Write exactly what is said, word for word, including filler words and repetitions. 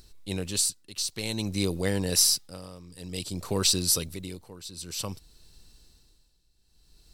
you know, just expanding the awareness um, and making courses like video courses or something